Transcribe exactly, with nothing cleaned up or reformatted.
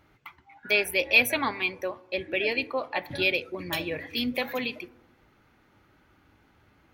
Desde ese momento, el periódico adquiere un mayor tinte político.